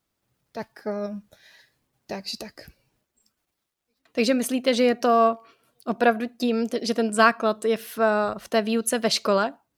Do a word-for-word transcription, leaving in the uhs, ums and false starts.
Tak, takže tak. Takže myslíte, že je to opravdu tím, že ten základ je v, v té výuce ve škole